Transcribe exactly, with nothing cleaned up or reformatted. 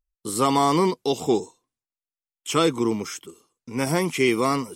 Zamanın oxu. Çay qurumuşdu. Nəhəng heyvan